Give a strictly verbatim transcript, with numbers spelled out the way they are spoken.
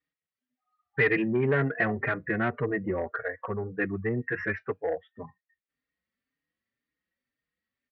Per il Milan è un campionato mediocre, con un deludente sesto posto.